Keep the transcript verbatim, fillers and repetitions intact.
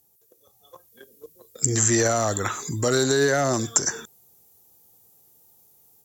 виагра бриллианты